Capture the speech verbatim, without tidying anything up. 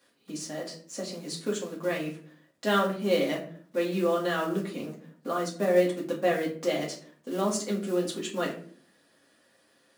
he said, setting his foot on the grave. "Down here, where you are now looking, lies buried with the buried dead, the last influence which might